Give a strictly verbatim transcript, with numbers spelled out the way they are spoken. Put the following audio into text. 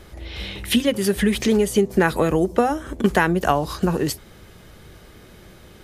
Viele dieser Flüchtlinge sind nach Europa und damit auch nach Österreich.